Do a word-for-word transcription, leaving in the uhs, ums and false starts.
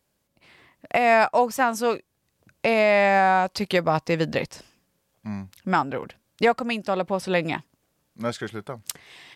Eh, och sen så eh, tycker jag bara att det är vidrigt. Mm. Med andra ord. Jag kommer inte hålla på så länge. När ska du sluta?